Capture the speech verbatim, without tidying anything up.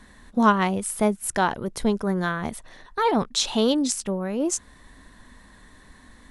"Why," said Scott with twinkling eyes, "I don't change stories."